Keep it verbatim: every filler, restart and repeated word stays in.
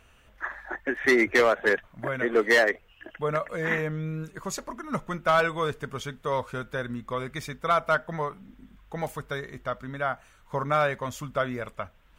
Sí, ¿qué va a hacer? Bueno, es lo que hay. Bueno, eh, José, ¿por qué no nos cuenta algo de este proyecto geotérmico? ¿De qué se trata? ¿Cómo, cómo fue esta, esta primera jornada de consulta abierta?